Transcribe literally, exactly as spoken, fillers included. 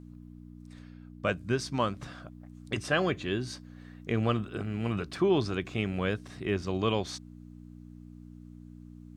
But this month, it's sandwiches, and one of the, and one of the tools that it came with is a little